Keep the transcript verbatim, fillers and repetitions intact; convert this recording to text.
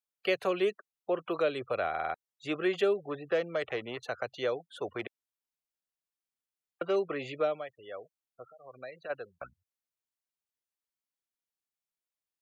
Catholic पर्तुगालिफोरा जिब्रैजौ गुजिदाइन मायथाइनि साखाथियाव सौफैदों। जिबाजौ ब्रैजिबा मायथाइयाव होखारहरनाय जादोंमोन।